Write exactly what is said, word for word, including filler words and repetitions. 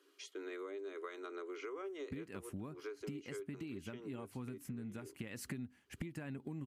Bild erfuhr, die S P D samt ihrer Vorsitzenden Saskia Esken spielte eine